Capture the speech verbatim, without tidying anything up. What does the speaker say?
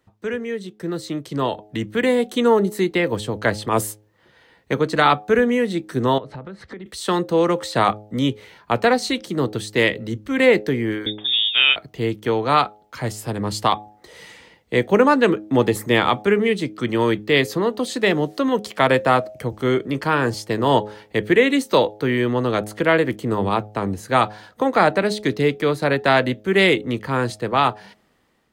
Apple Music の新機能、リプレイ機能についてご紹介します。こちら Apple Music のサブスクリプション登録者に新しい機能としてリプレイという提供が開始されました。これまでもですね、Apple Music においてその年で最も聴かれた曲に関してのプレイリストというものが作られる機能はあったんですが、今回新しく提供されたリプレイに関しては